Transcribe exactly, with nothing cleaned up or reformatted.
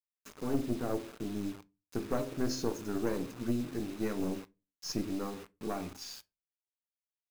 pointing out to me the brightness of the red, green and yellow signal lights.